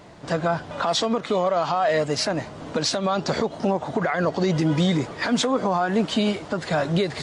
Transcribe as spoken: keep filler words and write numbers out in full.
taga kaasoo markii hore ahaa eedaysane balse maanta xukunka ku dhacay noqday dambiile xamse wuxuu ahaa ninkii dadka geedka